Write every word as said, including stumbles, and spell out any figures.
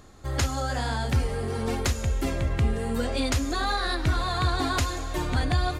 Thought of you, you were in my heart, my love